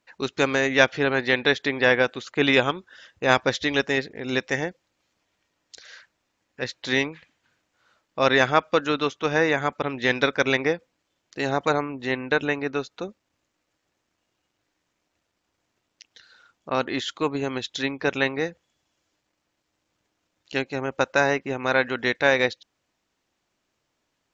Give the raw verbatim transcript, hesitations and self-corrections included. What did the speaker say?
उस पे हमें, या फिर हमें जेंडर स्ट्रिंग जाएगा तो उसके लिए हम यहाँ पर स्ट्रिंग लेते हैं लेते हैं स्ट्रिंग, और यहाँ पर जो दोस्तों है यहाँ पर हम जेंडर कर लेंगे। तो यहाँ पर हम जेंडर लेंगे दोस्तों, और इसको भी हम स्ट्रिंग कर लेंगे, क्योंकि हमें पता है कि हमारा जो डेटा आएगा